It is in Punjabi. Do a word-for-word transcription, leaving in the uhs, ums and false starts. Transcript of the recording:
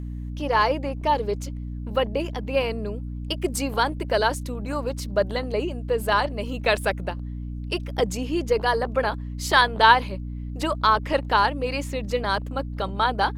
ਕਿਰਾਏ ਦੇ ਘਰ ਵਿੱਚ ਵੱਡੇ ਅਧਿਐਨ ਨੂੰ ਇੱਕ ਜੀਵੰਤ ਕਲਾ ਸਟੂਡੀਓ ਵਿੱਚ ਬਦਲਣ ਲਈ ਇੰਤਜ਼ਾਰ ਨਹੀਂ ਕਰ ਸਕਦਾ। ਇੱਕ ਅਜਿਹੀ ਜਗ੍ਹਾ ਲੱਭਣਾ ਸ਼ਾਨਦਾਰ ਹੈ ਜੋ ਆਖ਼ਰਕਾਰ ਮੇਰੇ ਸਿਰਜਣਾਤਮਕ ਕੰਮਾਂ ਦਾ